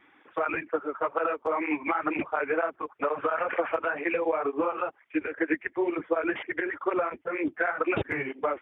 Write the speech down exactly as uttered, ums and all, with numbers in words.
سوالین څخه خبره کوم ما د مخابراتو د وزارت څخه د هیله ورزوله چې د کجکي په ولسوالۍ کې بالکل هم کار نه کوي بس